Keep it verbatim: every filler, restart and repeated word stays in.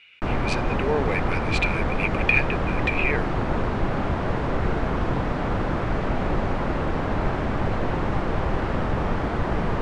He was in the doorway by this time, and he pretended not to hear.